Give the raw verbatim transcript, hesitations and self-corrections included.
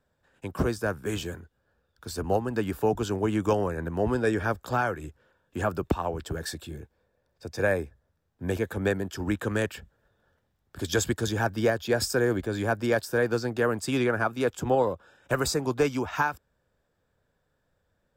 Increase that vision. Because the moment that you focus on where you're going and the moment that you have clarity, you have the power to execute. So today, make a commitment to recommit. Because just because you had the edge yesterday or because you had the edge today doesn't guarantee you're going to have the edge tomorrow. Every single day you have